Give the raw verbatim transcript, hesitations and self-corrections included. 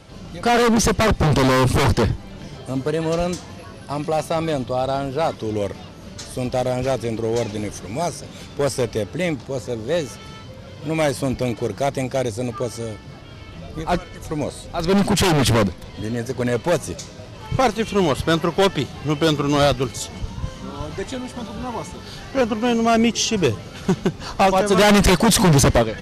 Care mi se par punctele forte? În primul rând, amplasamentul, aranjatul lor. Sunt aranjați într-o ordine frumoasă, poți să te plimbi, poți să vezi, nu mai sunt încurcate în care să nu poți să... E foarte frumos. Ați venit cu cei mici, văd? Veniți cu nepoții. Foarte frumos, pentru copii, nu pentru noi adulți. De ce nu și pentru dumneavoastră? Pentru noi numai mici și be. Față de anii trecuți, cum vi se pare?